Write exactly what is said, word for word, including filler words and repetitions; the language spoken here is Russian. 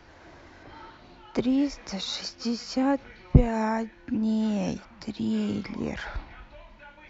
триста шестьдесят пять дней трейлер